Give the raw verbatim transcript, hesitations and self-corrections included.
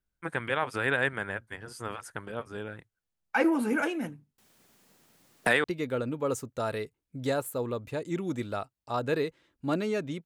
ما كان بيلعب ظهير ايمن يا ابني، خيسوس نافاس كان بيلعب ظهير ايمن. ايوه ظهير ايمن. ايوه. ಪೆಟ್ಟಿಗೆಗಳನ್ನು ಬಳಸುತ್ತಾರೆ. ಗ್ಯಾಸ್ ಸೌಲಭ್ಯ ಇರುವುದಿಲ್ಲ, ಆದರೆ ಮನೆಯ ದೀಪ